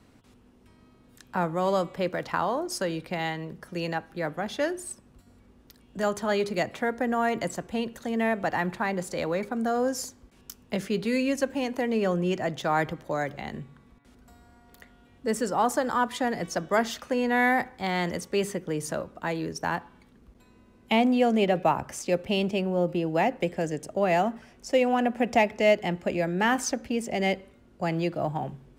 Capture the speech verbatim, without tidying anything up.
a roll of paper towels so you can clean up your brushes. They'll tell you to get Turpenoid. It's a paint cleaner, but I'm trying to stay away from those. If you do use a paint thinner, you'll need a jar to pour it in. This is also an option. It's a brush cleaner and it's basically soap. I use that. And you'll need a box. Your painting will be wet because it's oil, so you want to protect it and put your masterpiece in it when you go home.